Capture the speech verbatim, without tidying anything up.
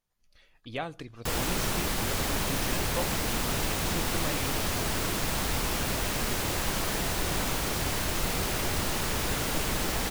Gli altri protagonisti furono Sottomarino.